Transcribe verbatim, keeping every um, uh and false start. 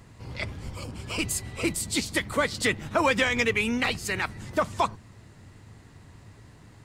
It's, it's just a question of whether I'm gonna be nice enough to fuck